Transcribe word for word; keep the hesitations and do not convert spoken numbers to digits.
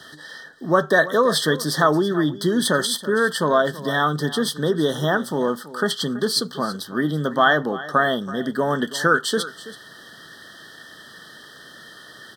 What that illustrates is how we reduce our spiritual life down to just maybe a handful of Christian disciplines, reading the Bible, praying, maybe going to church, just